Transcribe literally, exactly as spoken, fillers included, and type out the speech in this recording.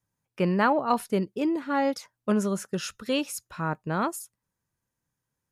genau auf den Inhalt unseres Gesprächspartners